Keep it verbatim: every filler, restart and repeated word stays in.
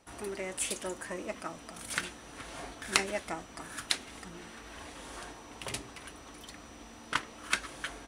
咁你就切到佢一嚿嚿咁，咁樣一嚿嚿。